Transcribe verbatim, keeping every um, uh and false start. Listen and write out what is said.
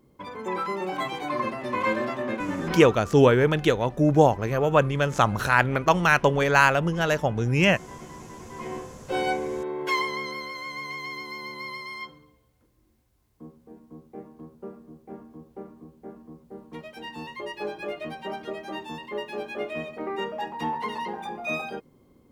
เกี่ยวกับซวยไว้มันเกี่ยวกับกูบอกเลยไงว่าวันนี้มันสำคัญมันต้องมาตรงเวลาแล้วมึงอะไรของมึงเนี่ย